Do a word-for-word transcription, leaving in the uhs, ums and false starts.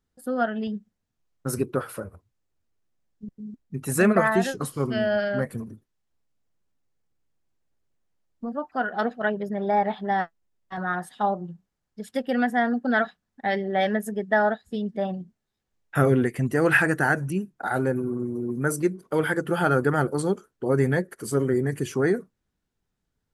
صور ليه. مسجد تحفة. انت ازاي ما انت رحتيش عارف، اصلا آه، الاماكن دي؟ بفكر اروح قريب باذن الله رحله مع اصحابي. تفتكر مثلا ممكن اروح المسجد ده واروح فين تاني؟ هقول لك، انت اول حاجه تعدي على المسجد، اول حاجه تروح على جامع الازهر، تقعدي هناك تصلي هناك شويه.